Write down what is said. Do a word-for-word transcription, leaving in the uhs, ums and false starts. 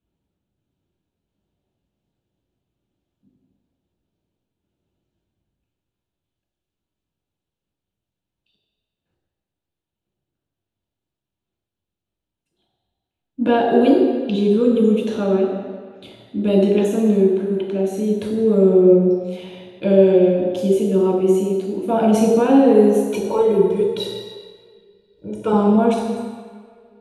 Bah, oui, j'ai vu au niveau du travail, bah, des personnes, heu, plus haut placées et tout, heu heu, qui essaient de rabaisser et tout. Enfin, je sais pas, heu, c'était quoi le but? Enfin, moi, je trouve